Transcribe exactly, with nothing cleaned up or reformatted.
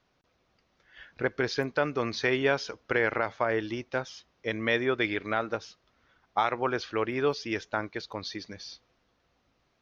Representan doncellas prerrafaelitas en medio de guirnaldas, árboles floridos y estanques con cisnes.